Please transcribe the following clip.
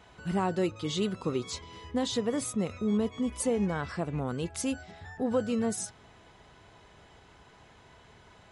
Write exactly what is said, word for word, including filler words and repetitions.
Radojke Živković, naše vrsne umetnice na harmonici, uvodi nas